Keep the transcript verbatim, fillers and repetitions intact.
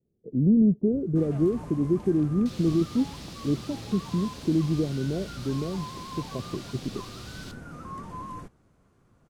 L'unité de la gauche et des écologistes, mais aussi les sacrifices que le gouvernement demande pour se passer. Écoutez.